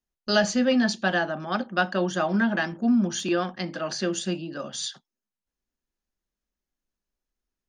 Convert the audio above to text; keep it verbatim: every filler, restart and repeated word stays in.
La seva inesperada mort va causar una gran commoció entre els seus seguidors.